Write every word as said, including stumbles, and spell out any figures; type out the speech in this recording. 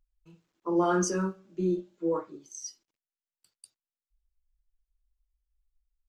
Alonzo B. Voorhees.